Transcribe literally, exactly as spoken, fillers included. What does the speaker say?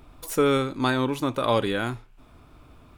Mają różne teorie.